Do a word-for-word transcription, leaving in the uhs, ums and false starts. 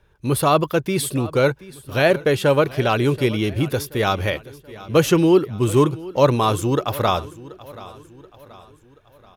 مسابقتی سنوکر غیر پیشہ ور کھلاڑیوں کے لیے بھی دستیاب ہے، بشمول بزرگ اور معذور افراد۔